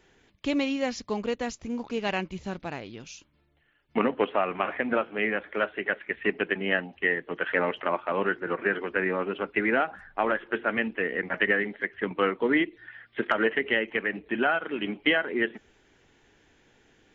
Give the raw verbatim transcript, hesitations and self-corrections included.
¿Qué medidas concretas tengo que garantizar para ellos? Bueno, pues al margen de las medidas clásicas que siempre tenían que proteger a los trabajadores de los riesgos derivados de su actividad, ahora expresamente en materia de infección por el COVID, se establece que hay que ventilar, limpiar y desinfectar